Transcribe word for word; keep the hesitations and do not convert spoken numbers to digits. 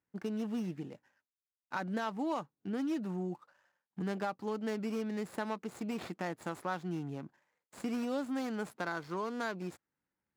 не выявили. Одного, но не двух. Многоплодная беременность сама по себе считается осложнением. Серьезно и настороженно объясняет